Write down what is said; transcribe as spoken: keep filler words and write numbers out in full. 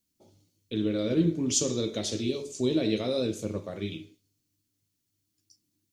El verdadero impulsor del caserío fue la llegada del ferrocarril.